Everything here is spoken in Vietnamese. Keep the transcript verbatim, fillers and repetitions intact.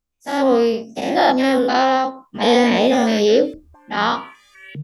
Xong rồi kể là nha ba lâu mày là mày là người yêu đó.